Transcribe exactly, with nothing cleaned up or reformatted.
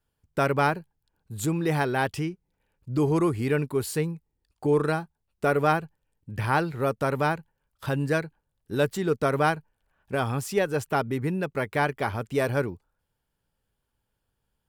तरवार, जुम्ल्याहा लाठी, दोहोरो हिरणको सिङ, कोर्रा, तरवार, ढाल र तरवार, खञ्जर, लचिलो तरवार र हँसिया जस्ता विभिन्न प्रकारका हतियारहरू